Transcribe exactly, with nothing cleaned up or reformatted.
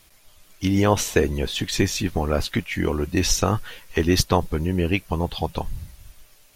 Il y enseigne successivement la sculpture, le dessin et l'estampe numérique pendant trente ans.